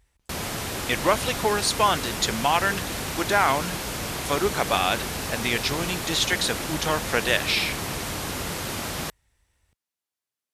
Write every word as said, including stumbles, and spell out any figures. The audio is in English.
It roughly corresponded to modern Gudaun, Farrukhabad, and the adjoining districts of Uttar Pradesh.